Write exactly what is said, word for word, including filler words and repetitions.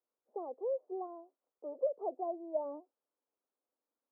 小天使啊，不必太在意啊。